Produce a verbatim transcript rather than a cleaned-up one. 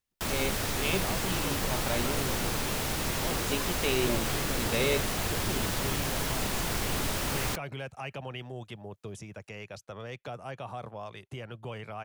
É, entre se encontrar aí um, tem que ter ideia. Veikkaan kyllä, että aika moni muukin muuttui siitä keikasta. Mä veikkaan, että aika harva oli tiennyt Goiraa